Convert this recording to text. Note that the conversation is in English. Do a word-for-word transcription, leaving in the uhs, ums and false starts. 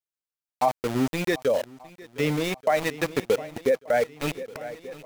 After losing their job, they may find it difficult to get back into it.